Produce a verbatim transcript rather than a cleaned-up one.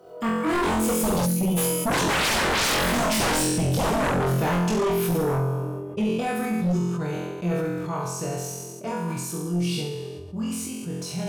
Access industries begin on the factory floor. In every blueprint, every process, every solution, we see potential.